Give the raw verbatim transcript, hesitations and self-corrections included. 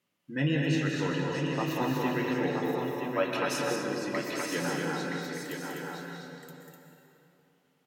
Many of these recordings are fondly recalled by classical music aficionados.